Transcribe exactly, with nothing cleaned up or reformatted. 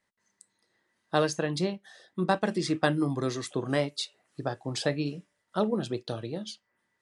A l'estranger va participar en nombrosos torneigs i va aconseguir algunes victòries.